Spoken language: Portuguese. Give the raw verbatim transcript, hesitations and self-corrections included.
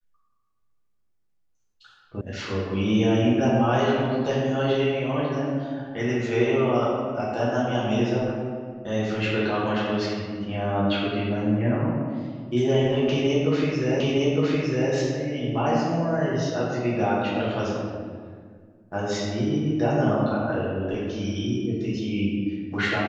É fogo. E ainda mais quando terminou as reuniões, né? Ele veio a- até na minha mesa, eh, foi explicar algumas coisas que tinha discutido na reunião. E ele ainda queria que eu fizesse mais umas atividades para fazer. Aí eu disse, "Ih, dá não, cara. Eu vou ter que ir, eu tenho que buscar